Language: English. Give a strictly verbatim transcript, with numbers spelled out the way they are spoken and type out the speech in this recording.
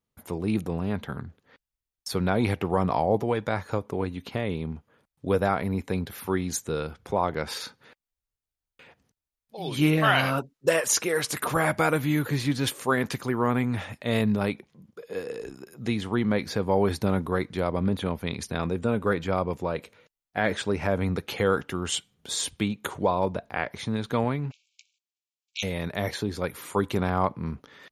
to leave the lantern. So now you have to run all the way back up the way you came without anything to freeze the Plagas. Holy yeah, crap. That scares the crap out of you because you're just frantically running. And like uh, these remakes have always done a great job. I mentioned on Phoenix Down, they've done a great job of like actually having the characters speak while the action is going, and actually is like freaking out and